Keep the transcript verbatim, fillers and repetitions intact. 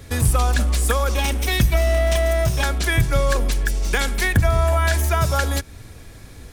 So them fit know, them fit know, them fit know I struggle.